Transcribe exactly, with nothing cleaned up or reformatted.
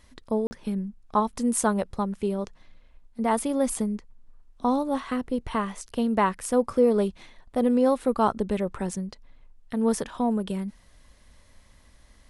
old hymn often sung at Plumfield, and as he listened, all the happy past came back so clearly that Emil forgot the bitter present, and was at home again.